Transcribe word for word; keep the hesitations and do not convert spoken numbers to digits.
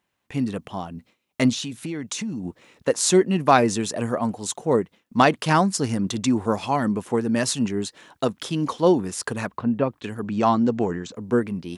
depended upon, and she feared, too, that certain advisers at her uncle's court might counsel him to do her harm before the messengers of King Clovis could have conducted her beyond the borders of Burgundy.